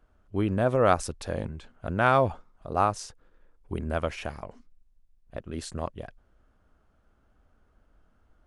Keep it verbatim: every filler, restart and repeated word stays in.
we never ascertained, and now, alas, we never shall. At least not yet.